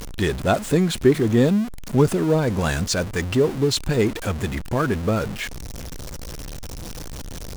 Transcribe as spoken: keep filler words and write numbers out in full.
Did that thing speak again? With a wry glance at the guiltless pate of the departed Budge.